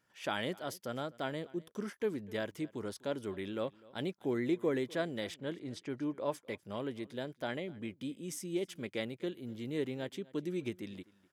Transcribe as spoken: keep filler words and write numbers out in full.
शाळेंत आसतना ताणें उत्कृश्ट विद्यार्थी पुरस्कार जोडिल्लो आनी कोळ्ळिकोळेच्या नॅशनल इन्स्टिट्यूट ऑफ टॅक्नॉलॉजींतल्यान ताणें बी T E C H mechanical इंजिनियरिंगाची पदवी घेतिल्ली.